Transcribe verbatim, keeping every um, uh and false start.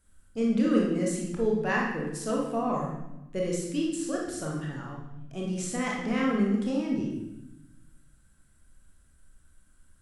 In doing this, he pulled backward so far that his feet slipped somehow, and he sat down in the candy.